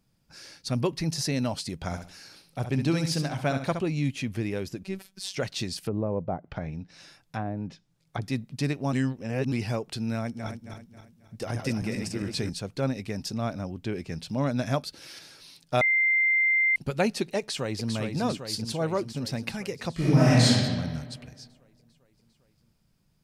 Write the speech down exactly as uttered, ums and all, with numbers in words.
So I'm booked in to see an osteopath. I've been doing some, I found a couple of YouTube videos that give stretches for lower back pain, and I did did it once and it really helped, and I, I, I, I didn't get into the routine. So I've done it again tonight, and I will do it again tomorrow, and that helps. Uh, but they took x-rays and made notes, and so I wrote to them saying, can I get a copy of my notes, please?